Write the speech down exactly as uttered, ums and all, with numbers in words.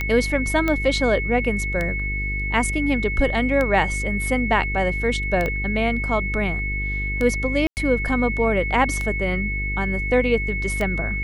It was from some official at Regensburg, asking him to put under arrest and send back by the first boat a man called Brandt, who was believed to have come aboard at Absfothen on the thirtieth of December.